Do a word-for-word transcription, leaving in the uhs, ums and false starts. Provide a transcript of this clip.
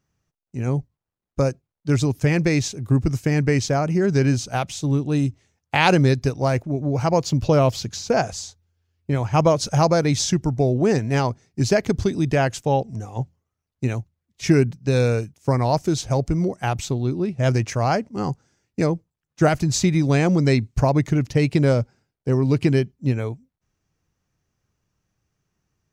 you know, but there's a fan base, a group of the fan base out here that is absolutely adamant that, like, well, how about some playoff success? You know, how about how about a Super Bowl win? Now, is that completely Dak's fault? No. You know, should the front office help him more? Absolutely. Have they tried? Well, you know, drafting CeeDee Lamb when they probably could have taken a, they were looking at, you know,